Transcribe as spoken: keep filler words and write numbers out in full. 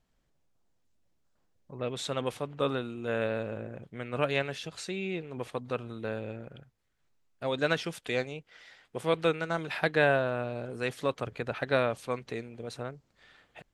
والله بص، انا بفضل ال- من رايي انا الشخصي ان بفضل ال- او اللي انا شفته يعني، بفضل ان انا اعمل حاجه زي فلاتر كده، حاجه فرونت اند مثلا.